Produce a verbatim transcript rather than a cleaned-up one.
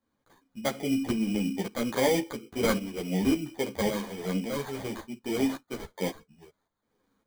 Va complir un important rol capturant i demolint fortaleses angleses al sud-oest d'Escòcia.